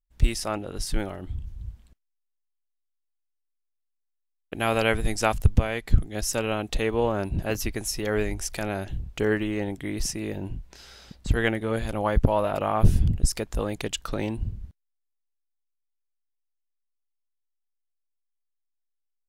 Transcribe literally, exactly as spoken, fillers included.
piece onto the swing arm. But now that everything's off the bike, we're going to set it on table, and as you can see, everything's kind of dirty and greasy, and so we're going to go ahead and wipe all that off, just get the linkage clean.